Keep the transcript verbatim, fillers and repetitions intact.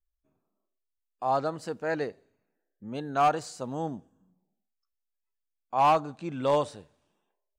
آدم سے پہلے من نار السموم، آگ کی لو سے،